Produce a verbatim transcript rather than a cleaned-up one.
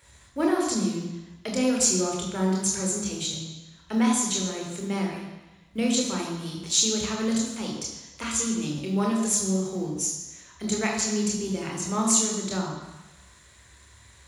One afternoon, a day or two after Brandon's presentation, a message arrived from Mary, notifying me that she would have a little fete that evening in one of the small halls, and directing me to be there as Master of the Dole.